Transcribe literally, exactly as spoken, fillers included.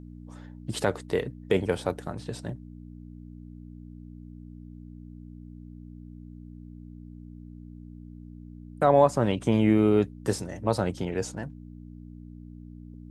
行きたくて勉強したって感じですね。あ、もうまさに金融ですね。まさに金融ですね。